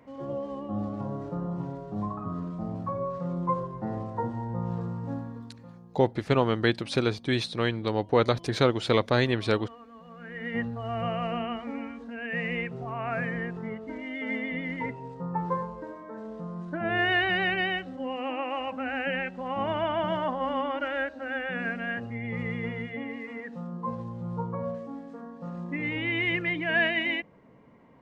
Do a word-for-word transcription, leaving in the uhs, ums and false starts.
Coopi fenomen peitub selles, et ühistuna hoidnud oma poed lahti seal, kus elab vähe inimesi ja kus